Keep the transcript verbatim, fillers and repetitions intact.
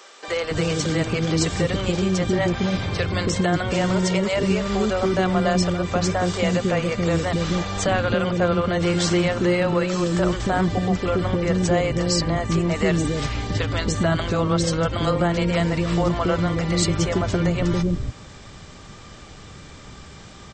Devlete geçirilerge birleşiklerin neticesine Türkmenistan'ın yanıcı enerji buğdağında malasırlık baştan tiyade proyektlerine sağlarının sağlığına değişli yağdıya ve yurtta insan hukuklarının berca edilişine tin ederiz. Türkmenistan'ın yol başçılarının ıldan ediyen reformalarının birleşi temasındayım.